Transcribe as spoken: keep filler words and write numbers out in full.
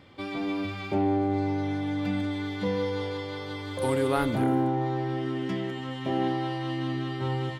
Oriolander.